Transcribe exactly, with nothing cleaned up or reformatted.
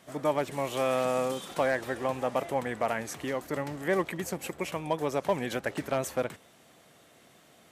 budować może to, jak wygląda Bartłomiej Barański, o którym wielu kibiców, przypuszczam, mogło zapomnieć, że taki transfer